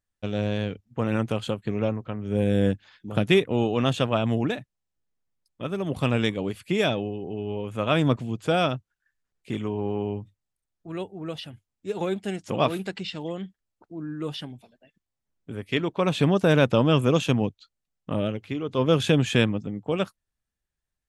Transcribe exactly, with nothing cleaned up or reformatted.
בוא נעניין אותה עכשיו, כאילו לנו כאן, ומחלתי, הוא עונה שעברה היה מעולה. מה זה לא מוכן לליגה? הוא הפקיע, הוא זרם עם הקבוצה, כאילו... הוא לא שם. רואים את הניצור, רואים את הכישרון, הוא לא שם. זה כאילו כל השמות האלה, אתה אומר, זה לא שמות. אבל כאילו אתה עובר שם שם, אז מכל